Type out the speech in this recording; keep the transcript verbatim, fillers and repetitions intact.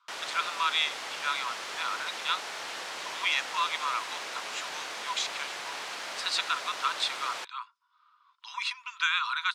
며칠 한 마리 입양해 왔는데 아내는 그냥 너무 예뻐하기만 하고 딱 주고 목욕시켜주고 산책 가는 건 다 제가 합니다. 너무 힘든데 아내가